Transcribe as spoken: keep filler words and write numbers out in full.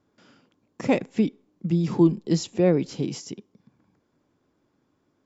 Crayfish Beehoon is very tasty